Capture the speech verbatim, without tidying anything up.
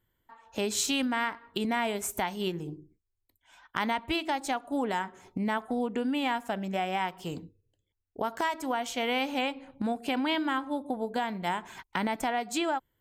heshima inayostahili. Anapika chakula na kuhudumia familia yake. Wakati wa sherehe, mke mwema huku Buganda anatarajiwa